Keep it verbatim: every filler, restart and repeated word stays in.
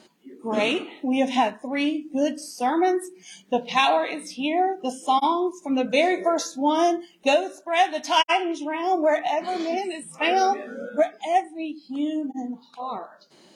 Great. We have had three good sermons. The power is here. The songs from the very first one, go spread the tidings round wherever man is found, for every human heart